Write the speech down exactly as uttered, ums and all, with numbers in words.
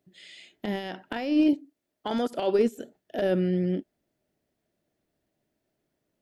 Uh, I almost always um,